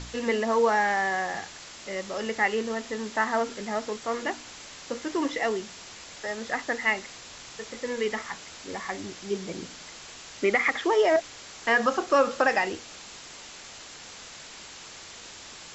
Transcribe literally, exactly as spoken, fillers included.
الفيلم اللي هو بقولك عليه اللي هو الفيلم بتاع هوا الهوا سلطان ده، قصته مش قوي، مش احسن حاجه، بس الفيلم بيضحك بيضحك جدا، بيضحك شويه. انا اتبسطت وانا بتفرج عليه.